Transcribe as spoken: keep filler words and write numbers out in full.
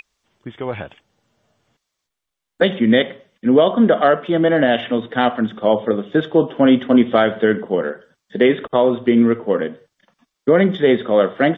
Please go ahead. Thank you, Nick, and welcome to R P M International's conference call for the fiscal twenty twenty-five third quarter. Today's call is being recorded. Joining today's call are Frank